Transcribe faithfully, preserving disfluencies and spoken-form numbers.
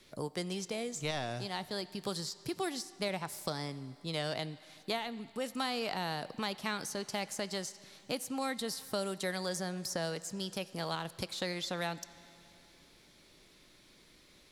open these days. Yeah. You know, I feel like people just people are just there to have fun, you know, and yeah, and with my uh, my account Sotex, I just it's more just photojournalism, so it's me taking a lot of pictures around